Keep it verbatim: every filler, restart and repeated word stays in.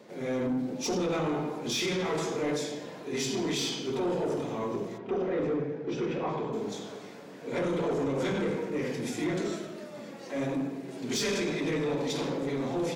Um, zonder nou een zeer uitgebreid historisch betoog over te houden, toch even een stukje achtergrond. We hebben het over november negentien veertig en de bezetting in Nederland is dan ongeveer een half